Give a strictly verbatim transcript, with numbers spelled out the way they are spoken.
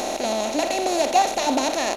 เหรอแล้วในมือแก้วสตาร์บัคอะ